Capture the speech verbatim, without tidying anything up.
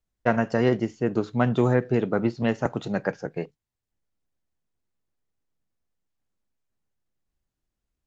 जाना चाहिए, जिससे दुश्मन जो है फिर भविष्य में ऐसा कुछ न कर सके।